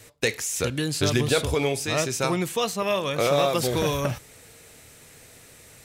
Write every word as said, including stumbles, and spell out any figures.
Tex. Bien ça, je l'ai bien prononcé, ouais, c'est ça? Pour une fois, ça va, ouais. Ça euh, va parce bon. que...